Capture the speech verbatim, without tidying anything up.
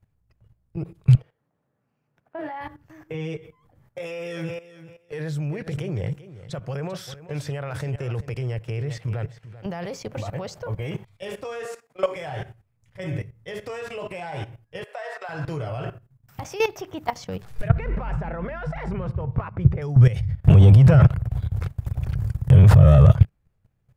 Hola. Eh, eh, eres muy pequeña, ¿eh? O sea, ¿podemos enseñar a la gente lo pequeña que eres? En plan... Dale, sí, por vale, supuesto. Okay. Esto es lo que hay. Gente, esto es lo que hay. Esta es la altura, ¿vale? Así de chiquita soy. ¿Pero qué pasa, Romeo? ¿Sabes mosto papi T V? Muñequita. Enfadada.